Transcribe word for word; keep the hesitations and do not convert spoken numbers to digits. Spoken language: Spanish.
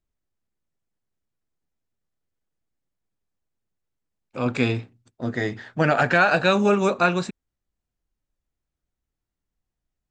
Ok, ok. Bueno, acá, acá hubo algo, algo